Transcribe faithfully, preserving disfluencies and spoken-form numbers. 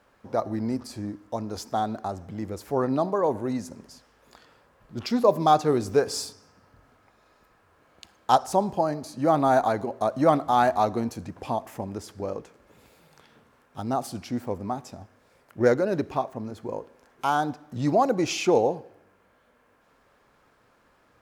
that we need to understand as believers for a number of reasons. The truth of the matter is this. At some point, you and I are, go- uh, you and I are going to depart from this world. And that's the truth of the matter. We are going to depart from this world. And you want to be sure